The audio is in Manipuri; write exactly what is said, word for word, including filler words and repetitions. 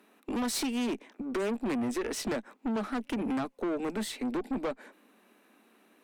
ꯃꯁꯤꯒꯤ ꯕꯦꯡꯛ ꯃꯦꯅꯦꯖꯔ ꯑꯁꯤꯅ ꯃꯍꯥꯛꯀꯤ ꯅꯥꯀꯣꯡ ꯑꯗꯨ ꯁꯦꯡꯗꯣꯛꯅꯕ